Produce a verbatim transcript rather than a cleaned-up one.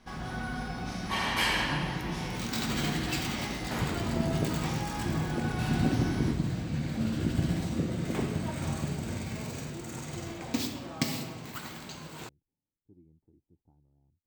To the increase this time around.